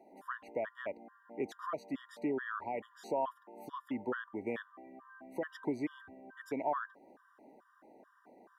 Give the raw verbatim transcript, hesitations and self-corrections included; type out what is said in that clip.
baguette. Its crusty exterior hides soft, fluffy bread within. French cuisine, it's an art.